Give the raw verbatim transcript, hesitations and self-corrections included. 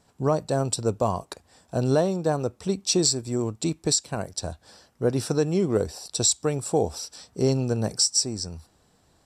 right down to the bark, and laying down the pleaches of your deepest character, ready for the new growth to spring forth in the next season.